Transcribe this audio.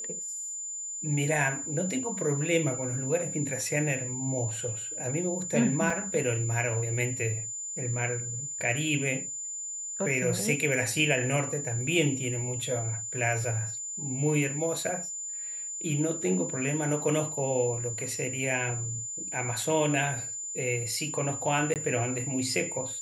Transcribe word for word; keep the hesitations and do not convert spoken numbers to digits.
Mira, no tengo problema con los lugares mientras sean hermosos. A mí me gusta el Ujú. mar, pero el mar, obviamente, el mar Caribe, Ok, pero sé que Brasil al norte también tiene muchas playas muy hermosas y no tengo problema, no conozco lo que sería Amazonas, eh, sí conozco Andes, pero Andes muy secos.